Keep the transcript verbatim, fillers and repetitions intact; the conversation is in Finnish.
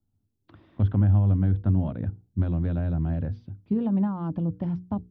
Koska mehän olemme yhtä nuoria. Meillä on vielä elämä edessä. Kyllä minä oon ajatellut tehdä